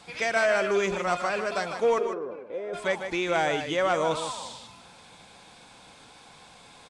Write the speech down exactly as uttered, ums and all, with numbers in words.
que era de Luis Rafael Betancourt, efectiva y lleva dos.